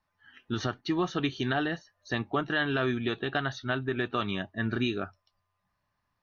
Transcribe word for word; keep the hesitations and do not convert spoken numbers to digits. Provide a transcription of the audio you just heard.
Los archivos originales se encuentran en la Biblioteca Nacional de Letonia, en Riga.